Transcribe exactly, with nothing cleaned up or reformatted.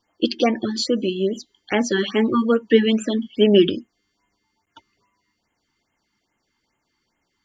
It can also be used as a hangover prevention remedy.